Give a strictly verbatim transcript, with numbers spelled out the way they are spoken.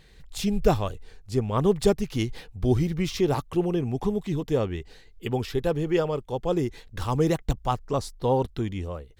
চিন্তা হয় যে মানবজাতিকে বহির্বিশ্বের আক্রমণের মুখোমুখি হতে হবে এবং সেটা ভেবে আমার কপালে ঘামের একটা পাতলা স্তর তৈরি হয়।